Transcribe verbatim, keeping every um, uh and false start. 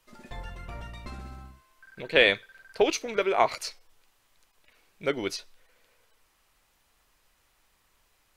Okay. Toadsprung Level acht. Na gut.